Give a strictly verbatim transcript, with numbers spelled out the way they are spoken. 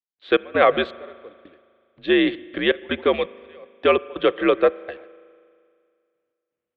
ସେମାନେ ଆବିଷ୍କାର କରିଥିଲେ ଯେ ଏହି କ୍ରିୟାଗୁଡ଼ିକ ମଧ୍ୟରେ ଅତ୍ୟଳ୍ପ ଜଟିଳତା ଥାଏ।